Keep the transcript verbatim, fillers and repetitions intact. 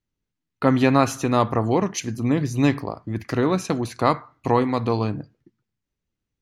Кам'яна стіна праворуч від них зникла, відкрилася вузька пройма долини.